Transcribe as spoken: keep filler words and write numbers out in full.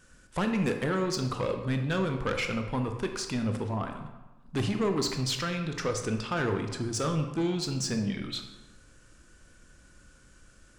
Finding that arrows and club made no impression upon the thick skin of the lion, the hero was constrained to trust entirely to his own thews and sinews.